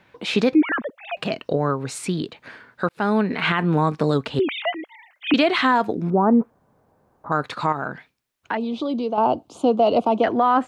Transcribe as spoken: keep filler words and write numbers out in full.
She didn't have a ticket or receipt. Her phone hadn't logged the location. She did have one parked car. I usually do that so that if I get lost